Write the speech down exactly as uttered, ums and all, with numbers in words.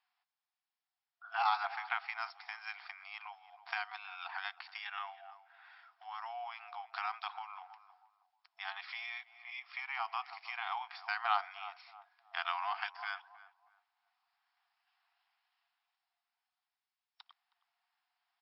على فكرة في ناس بتنزل في النيل وبتعمل حاجات كتيرة و... وروينج والكلام ده كله. يعني في في في رياضات كتيرة قوي بتتعمل على النيل. يعني لو الواحد فاهم